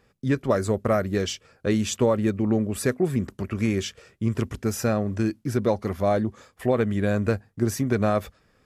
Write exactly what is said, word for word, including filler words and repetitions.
e atuais operárias. A história do longo século vinte português. Interpretação de Isabel Carvalho, Flora Miranda, Gracinda Nave,